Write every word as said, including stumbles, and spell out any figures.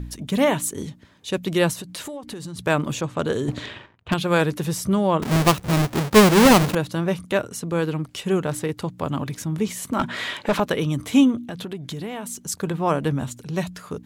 gräs i. Köpte gräs för tvåtusen spänn och tjoffade i. Kanske var jag lite för snål med vattnet i början, för efter en vecka så började de krulla sig i topparna och liksom vissna. Jag fattar ingenting. Jag trodde gräs skulle vara det mest lättskött.